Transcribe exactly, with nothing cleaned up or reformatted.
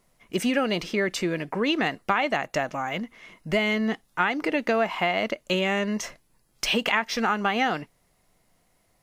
If you don't adhere to an agreement by that deadline, then I'm going to go ahead and take action on my own.